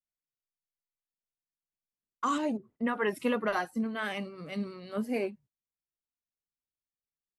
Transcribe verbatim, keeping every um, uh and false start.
Ay, no, pero es que lo probaste en una, en, en, no sé.